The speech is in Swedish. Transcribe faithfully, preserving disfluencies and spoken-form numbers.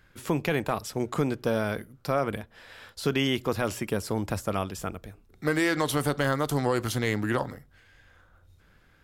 Funkar inte alls. Hon kunde inte ta över det. Så det gick åt helsike, så hon testade aldrig stand-up igen. Men det är något som är fett med henne, att hon var ju på sin egen begravning.